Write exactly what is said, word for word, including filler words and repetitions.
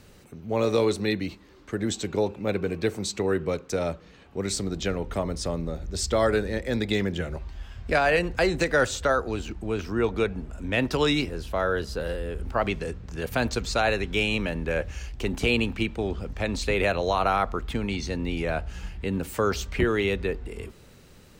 One of those maybe produced a goal, might have been a different story, but uh, what are some of the general comments on the, the start and, and the game in general? Yeah, I didn't. I didn't think our start was, was real good mentally, as far as uh, probably the, the defensive side of the game and uh, containing people. Penn State had a lot of opportunities in the uh, in the first period. It, it,